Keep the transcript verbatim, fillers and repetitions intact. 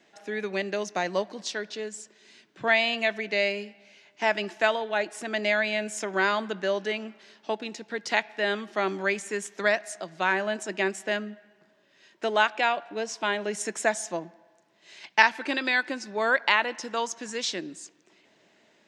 through the windows by local churches, praying every day, having fellow white seminarians surround the building, hoping to protect them from racist threats of violence against them. The lockout was finally successful. African Americans were added to those positions.